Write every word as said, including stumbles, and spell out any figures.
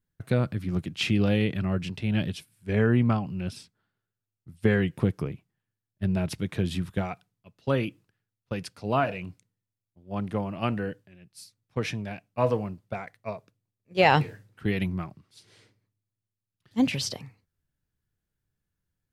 If you look at Chile and Argentina, it's very mountainous very quickly. And that's because you've got a plate, plates colliding, one going under, and it's pushing that other one back up. Yeah. Here, creating mountains. Interesting.